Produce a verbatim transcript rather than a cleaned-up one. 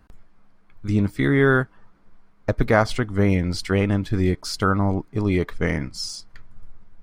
The inferior epigastric veins drain into the external iliac veins.